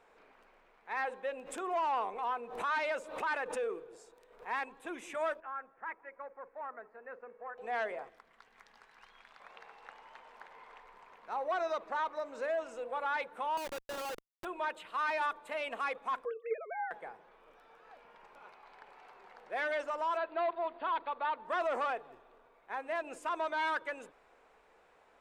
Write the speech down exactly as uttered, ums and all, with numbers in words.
has been too long on pious platitudes and too short on practical performance in this important area. Now, one of the problems is what I call that there is too much high-octane hypocrisy in America. There is a lot of noble talk about brotherhood, and then some Americans